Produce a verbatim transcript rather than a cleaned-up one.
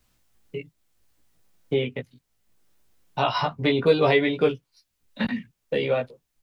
ठीक ठीक है। हाँ हाँ बिल्कुल भाई बिल्कुल। सही बात है।